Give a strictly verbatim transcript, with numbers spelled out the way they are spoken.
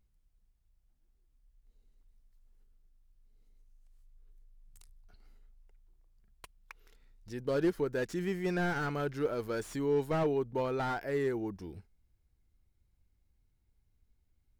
Dzigbɔɖiƒodeti vivi na amedzro eve siwo va wo gbɔ la eye woɖu.